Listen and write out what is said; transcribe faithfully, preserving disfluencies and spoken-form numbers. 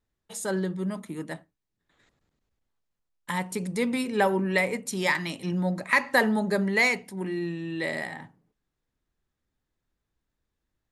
يحصل لبنوكيو ده؟ هتكدبي لو لقيتي يعني المج... حتى المجاملات وال